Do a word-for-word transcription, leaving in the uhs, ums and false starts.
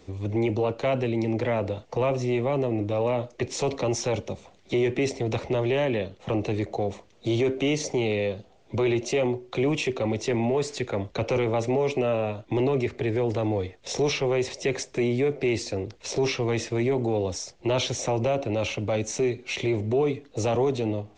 В дни блокады Ленинграда Клавдия Ивановна дала пятьсот концертов. Ее песни вдохновляли фронтовиков. Ее песни были тем ключиком и тем мостиком, который, возможно, многих привел домой. Вслушиваясь в тексты ее песен, вслушиваясь в ее голос, наши солдаты, наши бойцы шли в бой за Родину,